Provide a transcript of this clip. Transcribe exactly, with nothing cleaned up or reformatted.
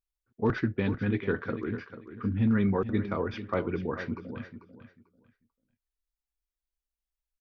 Orchard banned Medicare coverage from Henry Morgenthauer's private abortion clinic.